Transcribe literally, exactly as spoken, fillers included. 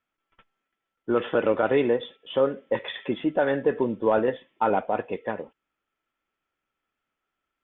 Los ferrocarriles son exquisitamente puntuales al la par que caros.